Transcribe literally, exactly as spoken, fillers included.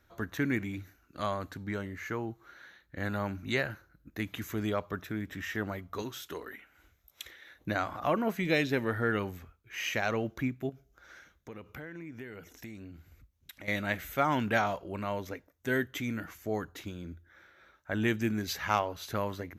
opportunity uh, to be on your show. And um, yeah, thank you for the opportunity to share my ghost story. Now, I don't know if you guys ever heard of shadow people, but apparently they're a thing. And I found out when I was like thirteen or fourteen. I lived in this house till I was like